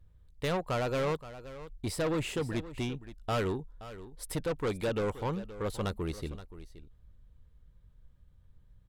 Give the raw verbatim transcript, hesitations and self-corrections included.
তেওঁ কাৰাগাৰত ঈশাৱস্য বৃত্তি আৰু স্থিতপ্ৰজ্ঞা দৰ্শন ৰচনা কৰিছিল।